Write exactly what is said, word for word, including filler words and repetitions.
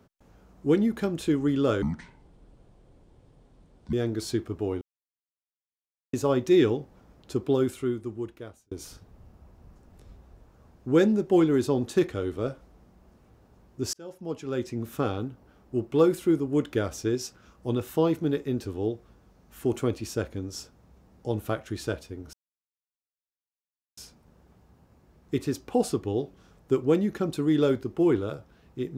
When you come to reload the Angus Super Boiler, it is ideal to blow through the wood gases. When the boiler is on tick over, the self-modulating fan will blow through the wood gases on a five minute interval for twenty seconds on factory settings. It is possible that when you come to reload the boiler, it